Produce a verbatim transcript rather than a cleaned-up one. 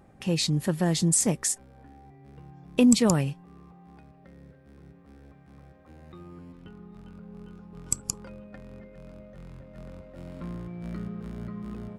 for version six. Enjoy!